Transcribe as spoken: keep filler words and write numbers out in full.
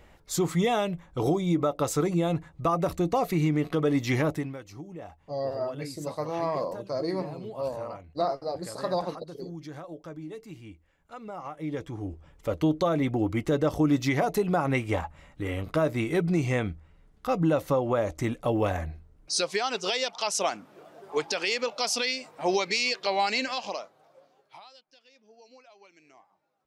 سفيان غيب قسريا بعد اختطافه من قبل جهات مجهولة. آه لسه دخلنا تقريبا مؤخرا. لا لا لسه خدها واحد. يتحدث وجهاء قبيلته، أما عائلته فتطالب بتدخل الجهات المعنية لإنقاذ ابنهم قبل فوات الأوان. سفيان تغيب قسرا، والتغييب القسري هو بقوانين أخرى. هذا التغييب هو مو الأول من نوعه.